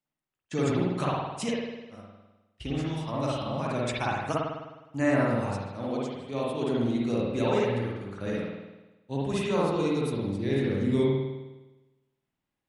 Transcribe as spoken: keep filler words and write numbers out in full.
这种稿件啊，评书行的行话叫铲子。那样的话，那我只需要做这么一个表演者就可以了，我不需要做一个总结者，一个